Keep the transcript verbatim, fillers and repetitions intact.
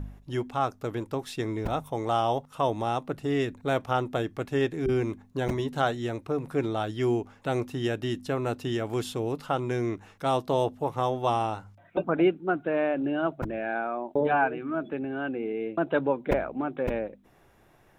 อยู่ภาคตะวันตกเฉียงเหนือของลาวเข้ามาประเทศและผ่านไปประเทศอื่นยังมีท่าเอียงเพิ่มขึ้นหลายอยู่ดังที่อดีตเจ้าหน้าที่อาวุโสท่านหนึ่งกล่าวต่อพวกเฮาว่าผลิตมาแต่เนื้อพุ่นแล้วยานี่มาแต่เนื้อนี่มาแต่บ่อแก้วมาแต่